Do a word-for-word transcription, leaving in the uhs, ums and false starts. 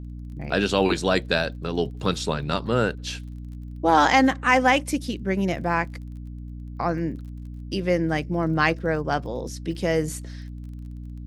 Right. I just always like that, that little punchline. Not much. Well, and I like to keep bringing it back on even like more micro levels, because